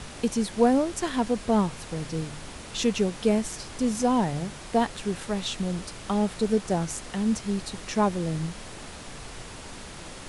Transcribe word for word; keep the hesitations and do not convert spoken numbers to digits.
It is well to have a bath ready, should your guest desire that refreshment after the dust and heat of travelling.